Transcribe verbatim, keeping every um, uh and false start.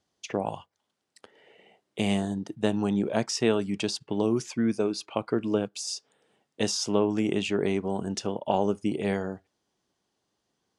straw. And then when you exhale, you just blow through those puckered lips as slowly as you're able until all of the air